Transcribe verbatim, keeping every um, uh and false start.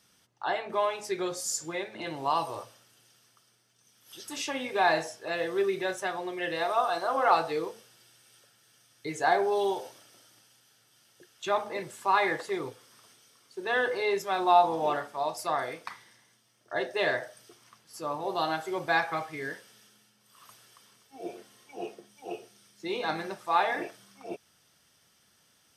I am going to go swim in lava. Just to show you guys that it really does have unlimited ammo. And then what I'll do is I will jump in fire too. So there is my lava waterfall. Sorry. Right there. So hold on. I have to go back up here. See? I'm in the fire.